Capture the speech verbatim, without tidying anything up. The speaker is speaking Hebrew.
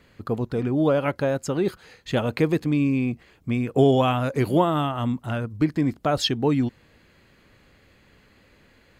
בקרבות האלה הוא היה רק היה צריך שהרכבת מ... מ... או האירוע הבלתי נתפס שבו יהודים